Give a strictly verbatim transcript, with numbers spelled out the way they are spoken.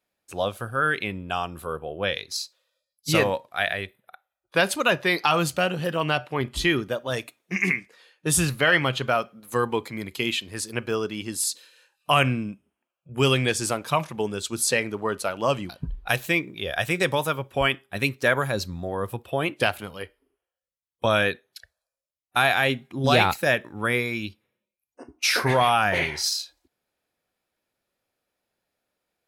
love for her in nonverbal ways. So yeah, I, I that's what I think. I was about to hit on that point too, that like this is very much about verbal communication, his inability, his unwillingness, his uncomfortableness with saying the words I love you. I think yeah, I think they both have a point. I think Deborah has more of a point. Definitely. But I, I like yeah. that Ray tries